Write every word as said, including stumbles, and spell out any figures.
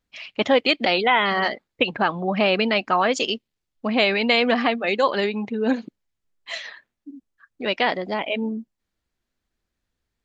Cái thời tiết đấy là thỉnh thoảng mùa hè bên này có đấy chị. Mùa hè bên em là hai mấy độ là bình thường. Nhưng mà cả thật ra em